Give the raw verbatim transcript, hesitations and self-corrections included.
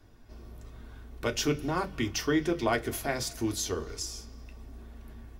but should not be treated like a fast food service.